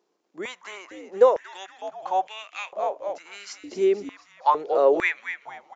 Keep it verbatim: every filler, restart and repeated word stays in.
We did not cooperate with this team on a whim.